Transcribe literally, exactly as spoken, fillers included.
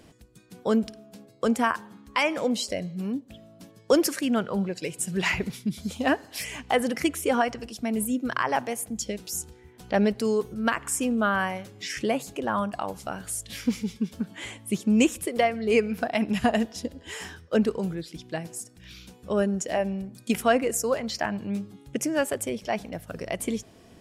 und unter allen Umständen unzufrieden und unglücklich zu bleiben. Ja? Also du kriegst hier heute wirklich meine sieben allerbesten Tipps, damit du maximal schlecht gelaunt aufwachst, sich nichts in deinem Leben verändert und du unglücklich bleibst. Und ähm, die Folge ist so entstanden, beziehungsweise erzähle ich gleich in der Folge, erzähle ich